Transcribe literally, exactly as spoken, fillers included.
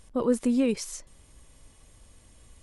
What was the use?